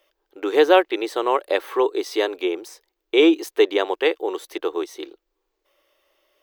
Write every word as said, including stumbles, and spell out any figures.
দুহেজাৰ তিনি চনৰ এফ্ৰো-এছিয়ান গেমছ এই ষ্টেডিয়ামতে অনুষ্ঠিত হৈছিল।